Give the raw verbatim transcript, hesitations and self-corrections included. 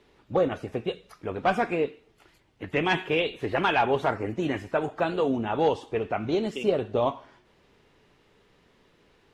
Bueno, si efectivamente... Lo que pasa que el tema es que se llama La Voz Argentina, se está buscando una voz, pero también es sí. cierto...